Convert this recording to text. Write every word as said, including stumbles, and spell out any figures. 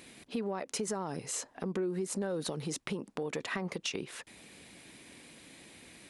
He wiped his eyes and blew his nose on his pink-bordered handkerchief.